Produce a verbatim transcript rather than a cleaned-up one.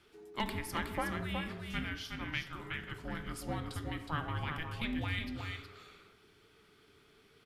Okay, so I finally finished the Maker Maker coin. This one took me forever, like it came late.